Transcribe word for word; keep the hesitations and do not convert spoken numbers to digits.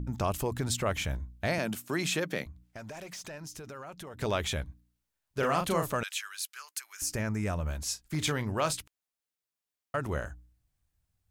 and thoughtful construction, and free shipping. And that extends to their outdoor collection. Their outdoor furniture is built to withstand the elements, featuring rust hardware.